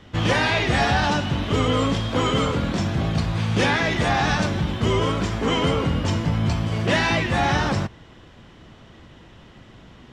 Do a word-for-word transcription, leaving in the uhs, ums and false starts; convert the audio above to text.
Yeah, yeah, ooh, ooh. Yeah, yeah, ooh, ooh. Yeah, yeah.